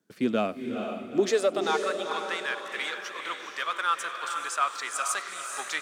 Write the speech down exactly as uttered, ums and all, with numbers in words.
Může za to nákladní kontejner, který je už od roku devatenáct set osmdesát tři zaseklý v pobřeží